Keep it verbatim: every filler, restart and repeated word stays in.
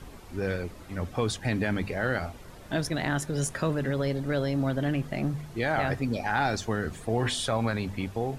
the, you know, post-pandemic era. I was going to ask, was this COVID related really more than anything? Yeah, yeah, I think it has, where it forced so many people